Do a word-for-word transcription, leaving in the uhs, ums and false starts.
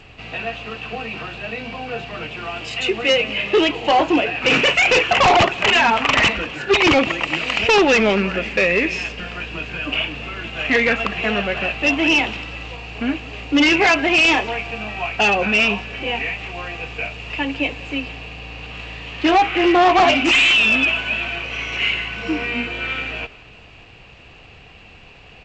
An extra twenty percent in bonus furniture on it's too big. It like falls on my face. Oh snap! Speaking of falling on the face, here you got some camera back up. Move the hand. Hmm? Maneuver of the hand. Oh, me. Yeah. Kinda can't see. Do up in my way.